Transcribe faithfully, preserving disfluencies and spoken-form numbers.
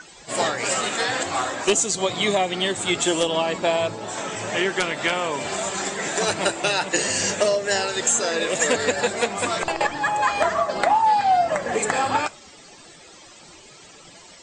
Sorry. This is what you have in your future, little iPad. You're gonna go. Oh man, I'm excited for you.